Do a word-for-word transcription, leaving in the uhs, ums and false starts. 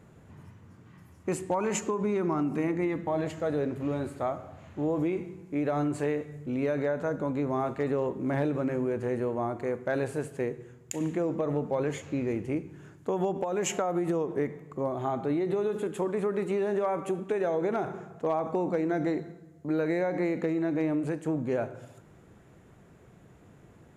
इस पॉलिश को भी ये मानते हैं कि ये पॉलिश का जो इन्फ्लुएंस था वो भी ईरान से लिया गया था, क्योंकि वहाँ के जो महल बने हुए थे, जो वहाँ के पैलेसेस थे, उनके ऊपर वो पॉलिश की गई थी। तो वो पॉलिश का भी जो एक हाँ, तो ये जो जो छोटी छोटी चीज़ें जो आप चूकते जाओगे ना, तो आपको कहीं ना कहीं लगेगा कि ये कहीं ना कहीं हमसे चूक गया।